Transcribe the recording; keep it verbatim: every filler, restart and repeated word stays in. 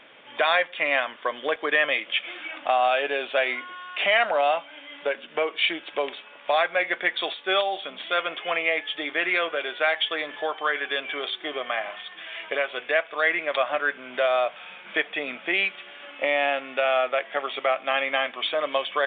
Dive Cam from Liquid Image. Uh, it is a camera that both shoots both five megapixel stills and seven twenty H D video that is actually incorporated into a scuba mask. It has a depth rating of one hundred fifteen feet, and uh, that covers about ninety-nine percent of most